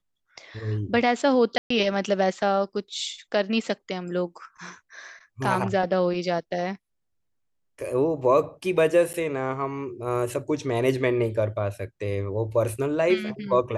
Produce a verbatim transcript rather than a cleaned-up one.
वही। बट ऐसा होता ही है, मतलब ऐसा कुछ कर नहीं सकते हम लोग। काम हाँ, ज्यादा हो ही जाता है। वो वर्क की वजह से ना हम अ, सब कुछ मैनेजमेंट नहीं कर पा सकते, वो personal life hmm and hmm. Work